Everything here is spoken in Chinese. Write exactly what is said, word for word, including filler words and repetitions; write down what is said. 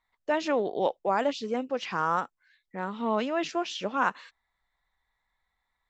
但是我我玩的时间不长，然后因为说实话。